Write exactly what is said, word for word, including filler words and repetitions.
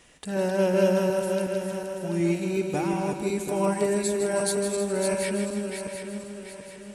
Death, we bow before his resurrection.